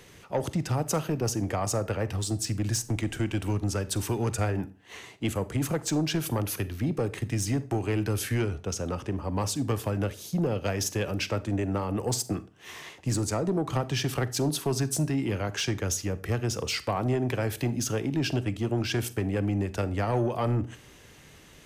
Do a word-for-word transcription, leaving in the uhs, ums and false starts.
Auch die Tatsache, dass in Gaza dreitausend Zivilisten getötet wurden, sei zu verurteilen. E V P-Fraktionschef Manfred Weber kritisiert Borrell dafür, dass er nach dem Hamas-Überfall nach China reiste, anstatt in den Nahen Osten. Die sozialdemokratische Fraktionsvorsitzende Iraksche García Pérez aus Spanien greift den israelischen Regierungschef Benjamin Netanyahu an.